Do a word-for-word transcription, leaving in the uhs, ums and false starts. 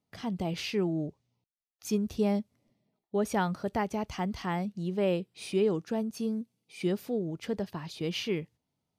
看待事物。今天，我想和大家谈谈一位学有专精、学富五车的法学士，